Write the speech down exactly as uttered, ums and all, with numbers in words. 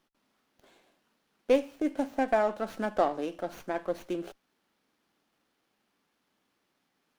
Beth bydd pethau fel dros Nadolig os nag oes dim